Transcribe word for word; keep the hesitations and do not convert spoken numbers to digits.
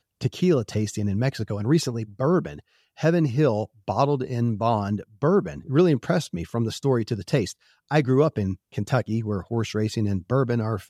tequila tasting in Mexico, and recently bourbon. Heaven Hill bottled in bond bourbon really impressed me from the story to the taste. I grew up in Kentucky, where horse racing and bourbon are